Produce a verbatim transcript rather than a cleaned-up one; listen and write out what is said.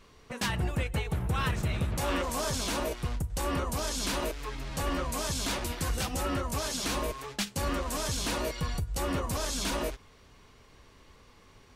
Cause I knew that they was watching. On the run, on the run, on the run, cause I'm on the run, on the run, on the run.